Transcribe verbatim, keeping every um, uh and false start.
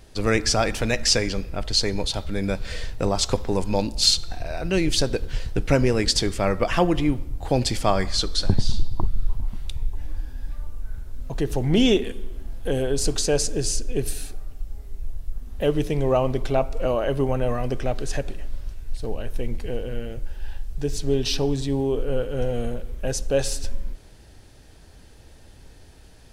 I'm very excited for next season after seeing what's happened in the, the last couple of months. I know you've said that the Premier League's too far, but how would you quantify success? Okay, for me, uh, success is if everything around the club or everyone around the club is happy. So I think uh, this will show you uh, uh, as best